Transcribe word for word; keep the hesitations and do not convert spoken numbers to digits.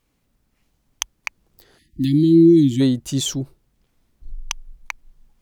Nyamang woi zoi tisu.